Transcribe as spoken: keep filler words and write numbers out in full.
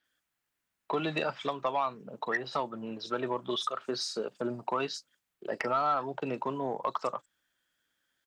كل دي افلام طبعا كويسه، وبالنسبه لي برضو سكارفيس فيلم كويس، لكن انا ممكن يكونوا اكتر